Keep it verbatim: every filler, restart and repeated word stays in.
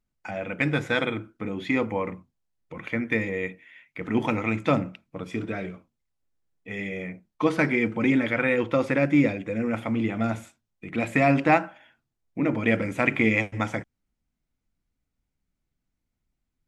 a de repente ser producido por, por gente que produjo a los Rolling Stones, por decirte algo. Eh, cosa que por ahí en la carrera de Gustavo Cerati, al tener una familia más de clase alta, uno podría pensar que es más